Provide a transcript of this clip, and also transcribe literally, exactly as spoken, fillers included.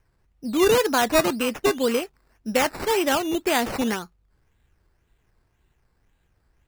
দূরের বাজারে বেচবে বলে ব্যবসায়ীরাও নিতে আসে না।